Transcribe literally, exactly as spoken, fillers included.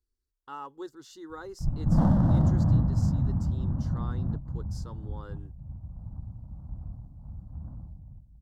Uh, with Rashee Rice, it's interesting to see the team trying to put someone